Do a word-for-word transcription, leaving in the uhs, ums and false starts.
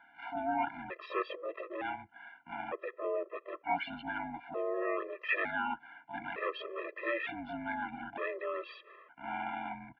fully accessible to them. Uh, people will put their purses down on the floor or in the chair. They may have some medications in there that are dangerous. Um,